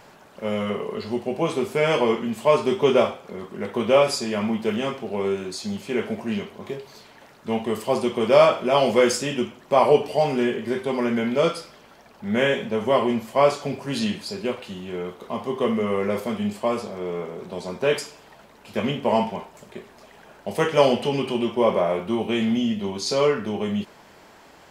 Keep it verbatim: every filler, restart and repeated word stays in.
euh, je vous propose de faire une phrase de coda. Euh, la coda, c'est un mot italien pour euh, signifier la conclusion. Okay, donc, euh, phrase de coda, là, on va essayer de ne pas reprendre les, exactement les mêmes notes, mais d'avoir une phrase conclusive, c'est-à-dire qui, euh, un peu comme euh, la fin d'une phrase euh, dans un texte, qui termine par un point. Okay. En fait, là, on tourne autour de quoi? Bah, do, ré, mi, do, sol, do, ré, mi.